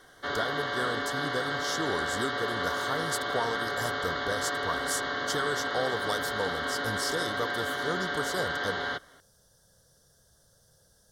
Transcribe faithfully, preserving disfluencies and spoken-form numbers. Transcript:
Diamond Guarantee that ensures you're getting the highest quality at the best price. Cherish all of life's moments and save up to thirty percent at